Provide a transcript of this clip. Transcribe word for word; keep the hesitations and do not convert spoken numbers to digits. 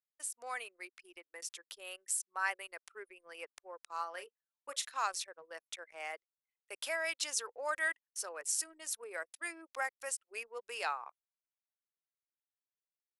This morning, repeated Mister King, smiling approvingly at poor Polly, which caused her to lift her head. The carriages are ordered, so as soon as we are through breakfast we will be off.